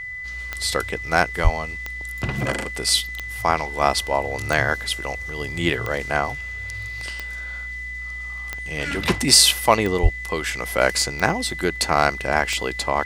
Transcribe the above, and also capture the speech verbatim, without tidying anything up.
Start getting that going. I'm going to put this final glass bottle in there because we don't really need it right now. And you'll get these funny little potion effects, and now's a good time to actually talk